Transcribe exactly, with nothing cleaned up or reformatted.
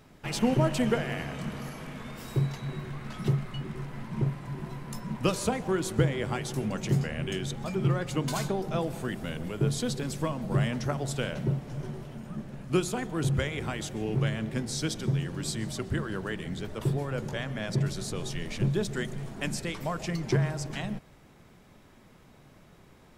High School Marching Band. The Cypress Bay High School Marching Band is under the direction of Michael L. Friedman with assistance from Brian Travelstead. The Cypress Bay High School Band consistently receives superior ratings at the Florida Bandmasters Association District and State Marching, Jazz, and